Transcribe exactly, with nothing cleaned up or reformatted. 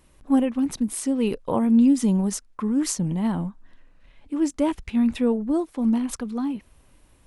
What had once been silly or amusing was gruesome now. It was death peering through a willful mask of life.